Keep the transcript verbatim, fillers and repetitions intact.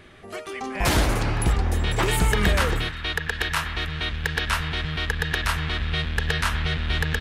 This is America.